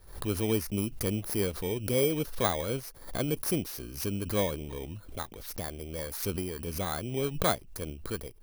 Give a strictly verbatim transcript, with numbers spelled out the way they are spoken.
'Twas always neat and cheerful, gay with flowers, and the chintzes in the drawing-room, notwithstanding their severe design, were bright and pretty.